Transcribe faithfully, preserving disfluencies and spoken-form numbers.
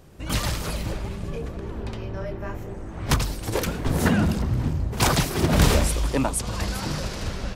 Die neuen Waffen. Du hast doch immer so einfach.